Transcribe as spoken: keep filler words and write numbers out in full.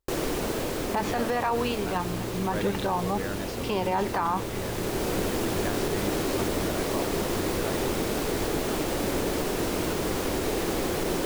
La salverà William, il maggiordomo, che in realtà...